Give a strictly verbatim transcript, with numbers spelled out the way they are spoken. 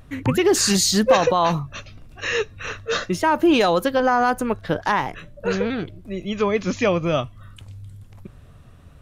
你这个屎屎宝宝，你笑屁哦！我这个拉拉这么可爱，嗯，你你怎么一直笑着？